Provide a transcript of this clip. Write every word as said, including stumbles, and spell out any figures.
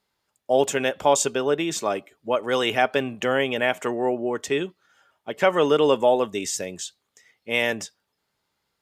alternate possibilities, like what really happened during and after World War Two. I cover a little of all of these things. And